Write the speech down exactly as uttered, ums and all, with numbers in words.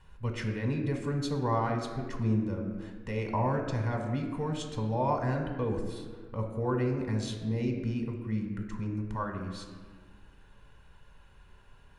But should any difference arise between them, they are to have recourse to law and oaths, according as may be agreed between the parties.